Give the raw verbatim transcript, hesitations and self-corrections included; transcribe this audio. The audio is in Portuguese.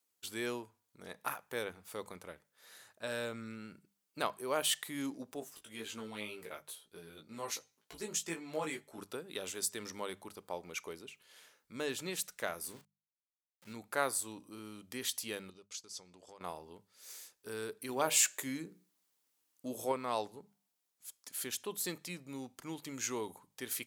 dele, né? Ah, pera, foi ao contrário. Um, não, eu acho que o povo português não é ingrato. Uh, nós podemos ter memória curta, e às vezes temos memória curta para algumas coisas, mas neste caso, no caso uh, deste ano da prestação do Ronaldo, uh, eu acho que o Ronaldo fez todo sentido no penúltimo jogo ter ficado